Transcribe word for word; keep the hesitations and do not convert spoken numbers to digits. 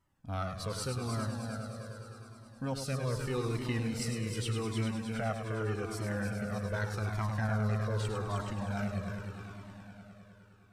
Alright, so similar, real similar feel to the key B C, just a really good traffic area that's there on the backside of town, kind of really close to where bar two nine is.